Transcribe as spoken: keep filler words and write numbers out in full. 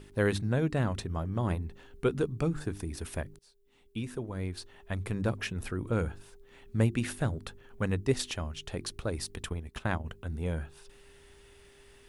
There is no doubt in my mind but that both of these effects, ether waves and conduction through Earth, may be felt when a discharge takes place between a cloud and the Earth.